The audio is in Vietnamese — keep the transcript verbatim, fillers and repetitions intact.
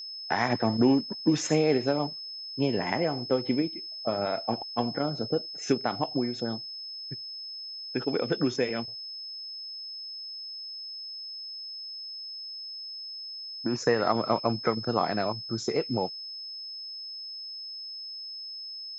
À còn đua đua xe thì sao không? Nghe lạ đấy không? Tôi chỉ biết ờ, ông ông có sở thích sưu tầm Hot Wheels phải không? Tôi không biết ông thích đua xe không? Đua xe là ông ông ông trong thể loại nào không? Đua xe ép một.